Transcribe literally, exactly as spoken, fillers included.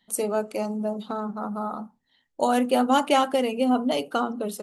सेवा के अंदर, हाँ हाँ हाँ। और क्या वहाँ क्या करेंगे हम ना, एक काम कर